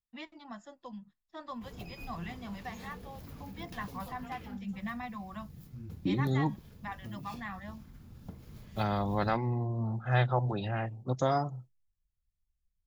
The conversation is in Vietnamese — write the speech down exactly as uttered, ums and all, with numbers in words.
biết, nhưng mà Sơn Tùng Sơn Tùng tôi chỉ biết nổi lên nhờ mấy bài hát thôi, chứ không biết là có tham gia chương trình Việt Nam Idol đâu. Thế tham gia vào được được vòng nào đâu? À, vào năm hai không một hai lúc đó